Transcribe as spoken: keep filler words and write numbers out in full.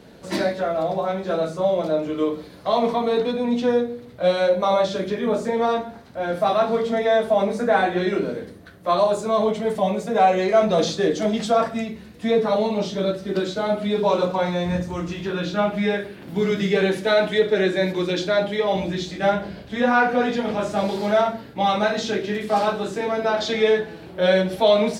سیرک کردم با همین جلسه اومدم جلو. اما میخوام بهت بدونی که محمد شاکری واسه من فقط حکم فانوس دریایی رو داره. فقط واسه من حکم فانوس دریایی رو هم داشته، چون هیچ وقتی توی تمام مشکلاتی که داشتم، توی بالا پایینای نتورکی که داشتم، توی ورودی گرفتن، توی پرزنت گذاشتن، توی آموزش دیدن، توی هر کاری که می‌خواستم بکنم، محمد شاکری فقط واسه من نقشه فانوس